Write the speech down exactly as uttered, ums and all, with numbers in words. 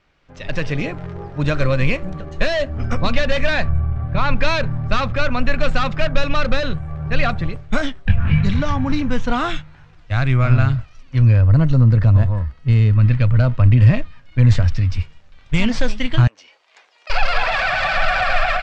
अच्छा चलिए पूजा करवा देंगे। ए, वहाँ क्या देख रहा है? काम कर, साफ कर, मंदिर को साफ कर, बेल मार बेल। चलिए आप चलिए। எல்லா மொழியும் பேசுறா யார் இவாளா? இவங்க வடநாட்டுல இருந்து வந்திருக்காங்க। ये मंदिर का बड़ा पंडित है वेणु शास्त्री जी। वेणु शास्त्री का? हाँ जी।